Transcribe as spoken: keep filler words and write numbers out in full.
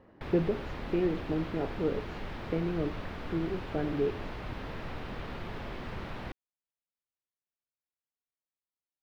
The dog's tail is pointing upwards, standing on two front legs.